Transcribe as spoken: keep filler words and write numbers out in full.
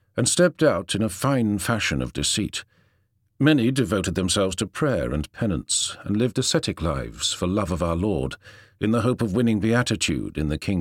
and stepped out in a fine fashion of deceit. Many devoted themselves to prayer and penance, and lived ascetic lives for love of our Lord, in the hope of winning beatitude in the kingdom.